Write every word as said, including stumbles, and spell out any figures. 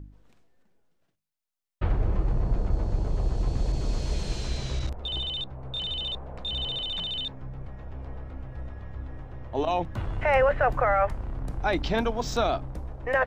Hello? Hey, what's up, Carl? Hey, Kendall, what's up? Not